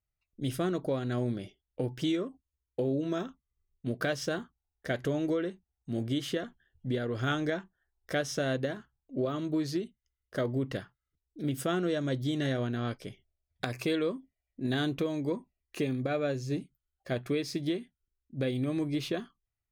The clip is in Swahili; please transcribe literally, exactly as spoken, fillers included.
Mifano kwa wanaume: Opio, Ouma, Mukasa, Katongole, Mugisha, Biaruhanga, Kasada, Wambuzi, Kaguta. Mifano ya majina ya wanawake: Akelo, Nantongo, Kembabazi, Katwesije, Bainomugisha,